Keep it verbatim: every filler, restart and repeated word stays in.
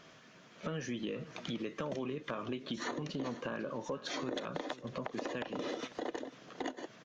Fin juillet, il est enrôlé par l'équipe Continental Roth Škoda en tant que stagiaire.